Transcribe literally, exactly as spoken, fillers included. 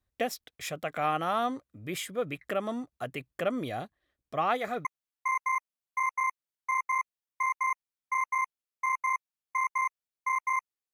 टेस्ट्शतकानां विश्वविक्रमम् अतिक्रम्य प्रायः